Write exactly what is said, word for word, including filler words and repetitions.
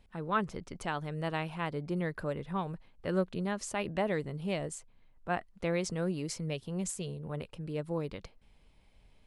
I wanted to tell him that I had a dinner coat at home that looked enough sight better than his, but there is no use in making a scene when it can be avoided.